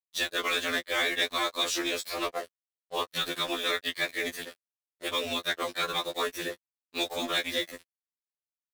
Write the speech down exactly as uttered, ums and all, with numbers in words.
ଯେତେବେଳେ ଜଣେ ଗାଇଡ୍ ଏକ ଆକର୍ଷଣୀୟ ସ୍ଥାନ ପାଇଁ ଅତ୍ୟଧିକ ମୂଲ୍ୟର ଟିକେଟ୍ କିଣିଥିଲେ ଏବଂ ମୋତେ ଟଙ୍କା ଦେବାକୁ କହିଥିଲେ, ମୁଁ ଖୁବ୍ ରାଗି ଯାଇଥିଲି।